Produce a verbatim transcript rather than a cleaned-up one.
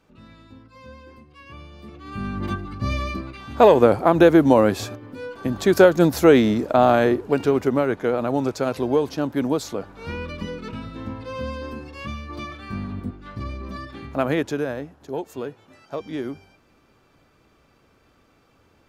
Hello there, I'm David Morris. In two thousand three I went over to America and I won the title of World Champion Whistler. And I'm here today to hopefully help you